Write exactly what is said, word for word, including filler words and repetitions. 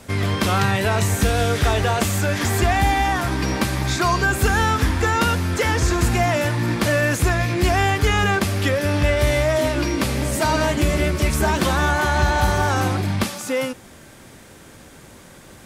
爱他深，爱他深陷，说的深的结束间，是nie nie lebke lem, sama nie wiem gdzie Sahara.